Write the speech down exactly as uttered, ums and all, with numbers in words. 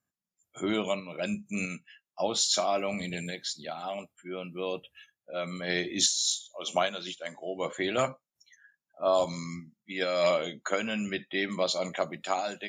höheren Rentenauszahlungen in den nächsten Jahren führen wird, ähm, ist aus meiner Sicht ein grober Fehler. Ähm, wir können mit dem, was an Kapitaldeckel